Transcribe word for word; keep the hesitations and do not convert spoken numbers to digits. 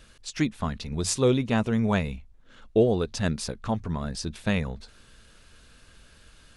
Street fighting was slowly gathering way. All attempts at compromise had failed.